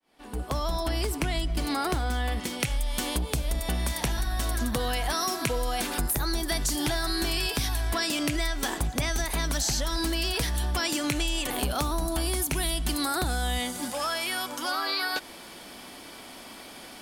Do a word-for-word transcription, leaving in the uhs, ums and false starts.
Always breaking my heart. Boy, oh boy, tell me that you love me. Why you never, never ever show me why you mean? You're always breaking my heart. Boy, you blow my